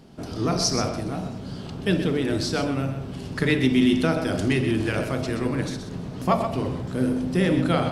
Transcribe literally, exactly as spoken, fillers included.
La Slatina, pentru mine înseamnă credibilitatea mediului de afaceri românesc. Faptul că T M K